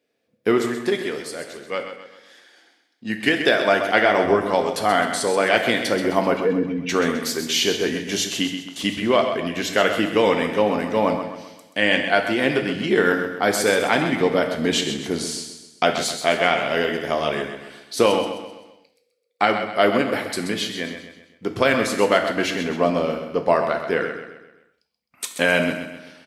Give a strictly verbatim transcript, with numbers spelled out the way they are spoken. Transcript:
It was ridiculous, actually, but you get that, like, I gotta work all the time, so, like, I can't tell you how much energy drinks and shit that you just keep keep you up, and you just gotta keep going and going and going. And at the end of the year, I said, I need to go back to Michigan, because I just, I gotta, I gotta get the hell out of here. So, I I went back to Michigan. The plan was to go back to Michigan to run the, the bar back there. And